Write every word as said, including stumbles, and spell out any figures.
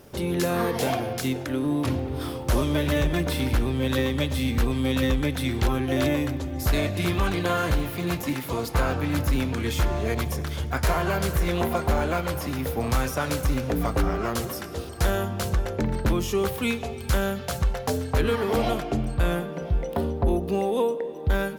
Dilada di blue. Omele meji, omele meji, omele meji wole. Say the money na infinity for stability. Mo le show anything. A calamity, mo fa calamity. For my sanity, mo fa calamity. Eh, go show free. Eh, hello, no, no. Eh, ogun owo. Eh.